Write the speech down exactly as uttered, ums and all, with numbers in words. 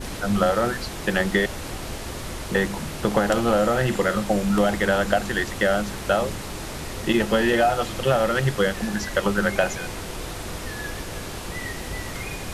Los ladrones tenían que eh, coger a los ladrones y ponerlos como un lugar que era la cárcel, y ahí se quedaban sentados. Y después llegaban los otros ladrones y podían como que sacarlos de la cárcel.